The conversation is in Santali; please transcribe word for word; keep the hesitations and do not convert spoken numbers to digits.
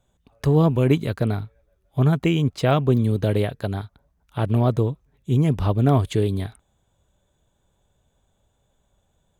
ᱛᱳᱣᱟ ᱵᱟᱹᱲᱤᱡ ᱟᱠᱟᱱᱟ ᱚᱱᱟᱛᱮ ᱤᱧ ᱪᱟ ᱵᱟᱹᱧ ᱧᱩ ᱫᱟᱲᱮᱭᱟᱜ ᱠᱟᱱᱟ ᱟᱨ ᱱᱚᱶᱟ ᱫᱚ ᱤᱧᱮ ᱵᱷᱟᱵᱽᱱᱟ ᱦᱚᱪᱚᱭᱤᱧᱟ ᱾